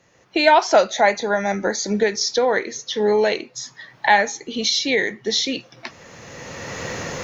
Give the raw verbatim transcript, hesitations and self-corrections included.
He also tried to remember some good stories to relate as he sheared the sheep.